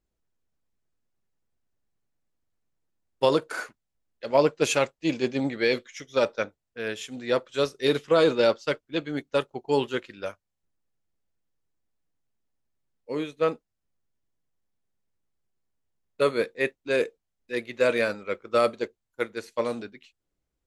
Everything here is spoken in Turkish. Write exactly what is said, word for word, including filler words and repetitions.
Balık ya balık da şart değil, dediğim gibi ev küçük zaten. Ee, şimdi yapacağız. Airfryer'da yapsak bile bir miktar koku olacak illa. O yüzden tabii etle de gider yani rakı. Daha bir de karides falan dedik.